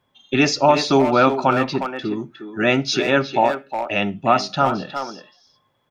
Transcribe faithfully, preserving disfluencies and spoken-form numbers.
It is also well connected to Renchi Airport and bus terminus.